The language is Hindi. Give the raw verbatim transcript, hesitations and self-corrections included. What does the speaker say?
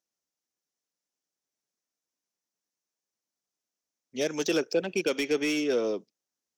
यार मुझे लगता है ना कि कभी-कभी अ